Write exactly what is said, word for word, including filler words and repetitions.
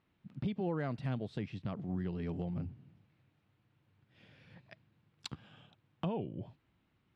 people around town will say she's not really a woman. Oh.